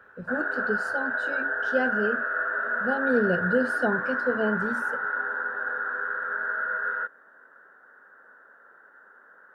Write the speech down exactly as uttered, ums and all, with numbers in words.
Route de Santu-Chiave, vingt mille deux cent quatre-vingt-dix